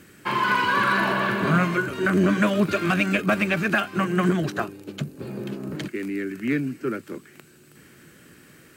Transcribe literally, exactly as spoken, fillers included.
No, no, no me gusta, Mazinger Z no, no, no me gusta. Que ni el viento la toque.